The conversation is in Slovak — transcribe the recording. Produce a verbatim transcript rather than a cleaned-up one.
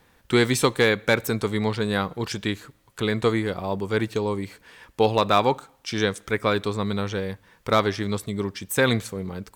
Tu je vysoké percento vymoženia určitých klientových alebo veriteľových pohľadávok, čiže v preklade to znamená, že práve živnostník ručí celým svojim majetkom.